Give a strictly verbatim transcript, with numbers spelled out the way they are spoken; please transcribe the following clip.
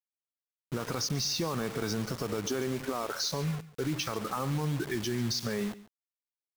La trasmissione è presentata da Jeremy Clarkson, Richard Hammond e James May.